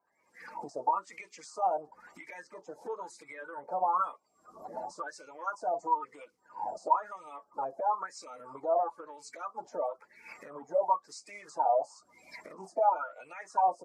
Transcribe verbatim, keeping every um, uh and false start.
He said, why don't you get your son, you guys get your fiddles together and come on up. So I said, well, that sounds really good. So I hung up, and I found my son, and we got our fiddles, got in the truck, and we drove up to Steve's house. And he's got a, a nice house